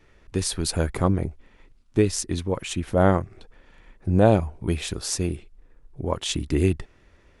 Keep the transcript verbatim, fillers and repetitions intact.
This was her coming. This is what she found. And now we shall see what she did.